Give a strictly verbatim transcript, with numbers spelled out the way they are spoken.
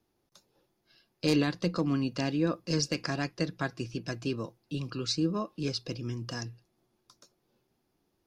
El arte comunitario es de carácter participativo, inclusivo y experimental.